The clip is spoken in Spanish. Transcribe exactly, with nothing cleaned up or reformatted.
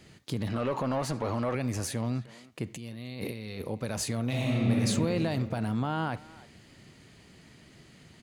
Quienes no lo conocen, pues es una organización que tiene eh, operaciones en Venezuela, en Panamá.